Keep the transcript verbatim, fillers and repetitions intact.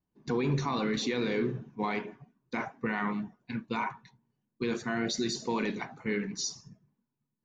The wing colour is yellow, white, dark brown and black, with a variously spotted appearance.